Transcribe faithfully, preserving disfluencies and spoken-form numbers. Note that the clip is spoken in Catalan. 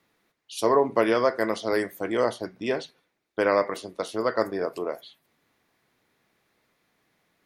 S'obre un període que no serà inferior a set dies per a la presentació de candidatures.